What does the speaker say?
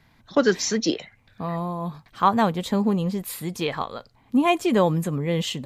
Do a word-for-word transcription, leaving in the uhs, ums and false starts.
或者慈姐。哦，好，那我就称呼您是慈姐好了。您还记得我们怎么认识的